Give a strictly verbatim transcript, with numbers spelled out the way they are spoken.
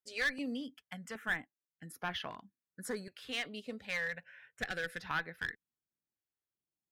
you're unique and different and special. And so you can't be compared to other photographers.